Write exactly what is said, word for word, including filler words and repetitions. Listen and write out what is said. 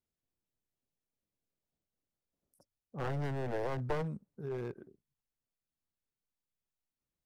Aynen öyle. Yani ben e,